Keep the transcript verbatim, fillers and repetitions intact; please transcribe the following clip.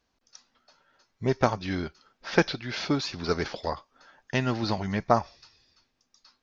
Mais pardieu, faites du feu si vous avez froid, et ne vous enrhumez pas.